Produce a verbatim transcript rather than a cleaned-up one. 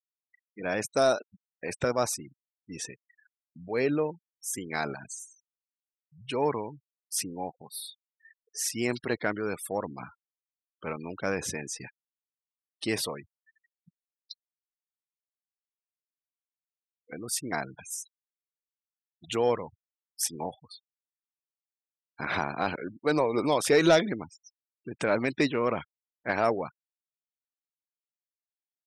Mira, esta, esta va así. Dice, vuelo sin alas, lloro sin ojos, siempre cambio de forma, pero nunca de esencia. ¿Qué soy? Vuelo sin alas, lloro sin ojos. Ajá, bueno, no, si hay lágrimas, literalmente llora, es agua.